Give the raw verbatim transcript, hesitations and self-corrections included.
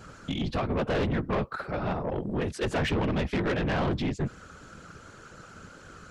You talk about that in your book. Uh, it's, it's actually one of my favorite analogies. And